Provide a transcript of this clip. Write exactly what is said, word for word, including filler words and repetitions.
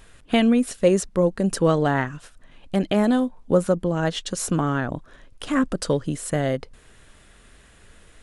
Henry's face broke into a laugh, and Anna was obliged to smile. "Capital," he said.